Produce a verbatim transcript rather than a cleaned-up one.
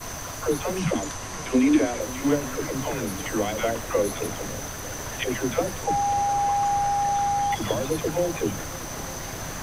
For some shots, you'll need to add a few extra components to your I VAC Pro system. If your test, regardless of voltage,